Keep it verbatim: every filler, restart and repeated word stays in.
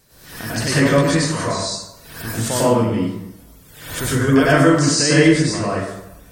and take up his cross and follow me. For whoever would save his life